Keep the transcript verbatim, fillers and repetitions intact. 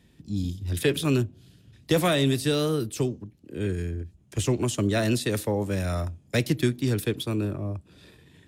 i halvfemserne. Derfor har jeg inviteret to øh, personer, som jeg anser for at være rigtig dygtige i halvfemserne, og